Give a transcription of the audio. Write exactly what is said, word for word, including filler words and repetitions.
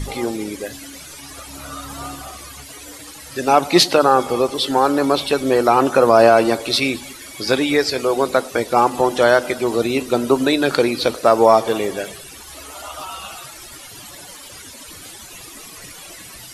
की उम्मीद है। जनाब किस तरह हज़रत उस्मान ने मस्जिद में ऐलान करवाया या किसी ज़रिए से लोगों तक पैगाम पहुंचाया कि जो गरीब गंदुम नहीं न खरीद सकता वो आके ले जाए?